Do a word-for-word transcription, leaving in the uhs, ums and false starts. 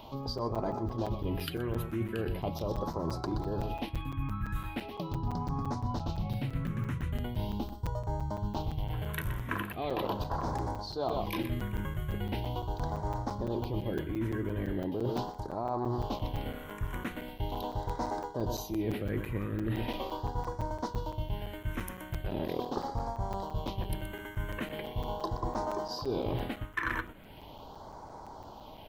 so that I can connect the external speaker. It cuts out the front speaker. Alright, so I think some part easier than I remember. Um, let's see if I can. Alright. So